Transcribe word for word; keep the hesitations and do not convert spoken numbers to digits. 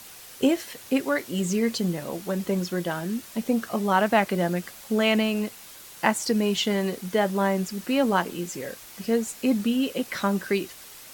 If it were easier to know when things were done, I think a lot of academic planning, estimation, deadlines would be a lot easier because it'd be a concrete